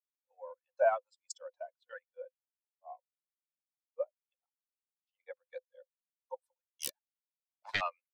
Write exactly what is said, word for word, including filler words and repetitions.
or Diagonal Speed Star attack is very good. Um, but, you know, if you ever get there, hopefully, yeah. Um,